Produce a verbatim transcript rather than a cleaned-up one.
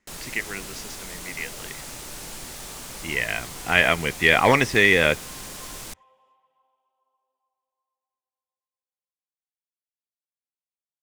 to get rid of the system immediately. Yeah, I, I'm with you. I want to say... Uh,